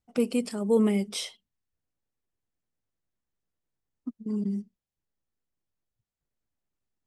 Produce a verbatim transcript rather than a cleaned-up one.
पे की था वो मैच। हम्म।